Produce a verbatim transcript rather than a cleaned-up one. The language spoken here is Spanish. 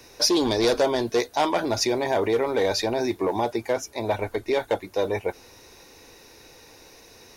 Casi inmediatamente, ambas naciones abrieron legaciones diplomáticas en las respectivas capitales.